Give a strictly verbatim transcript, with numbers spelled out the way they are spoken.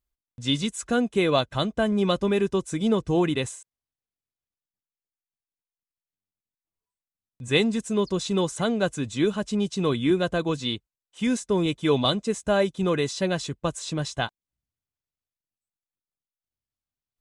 事実関係は簡単にまとめると次の通りです。前述の年のさんがつじゅうはちにちの夕方ごじ、ヒューストン駅をマンチェスター行きの列車が出発しました。